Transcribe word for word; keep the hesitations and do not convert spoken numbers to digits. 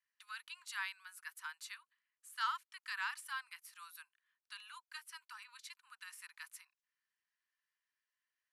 ٹورکنگ جاین منٛز گژھان چھِو صاف تہٕ قرار سان گژھِ روزُن تہٕ لوٗکھ گژھن تۄہہِ وٕچھِتھ مُتٲثر گژھٕنۍ۔